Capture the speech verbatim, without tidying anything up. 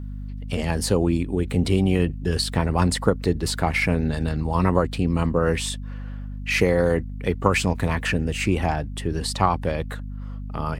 And so we we continued this kind of unscripted discussion, and then one of our team members shared a personal connection that she had to this topic uh,